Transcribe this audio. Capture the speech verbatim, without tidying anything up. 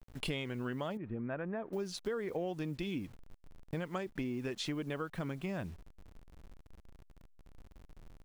came and reminded him that Annette was very old indeed, and it might be that she would never come again.